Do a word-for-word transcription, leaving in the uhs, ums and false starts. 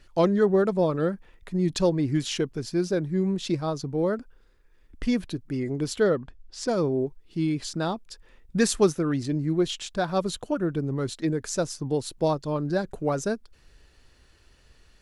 On your word of honor, can you tell me whose ship this is and whom she has aboard?" Peeved at being disturbed. "So," he snapped, "this was the reason you wished to have us quartered in the most inaccessible spot on deck, was it?"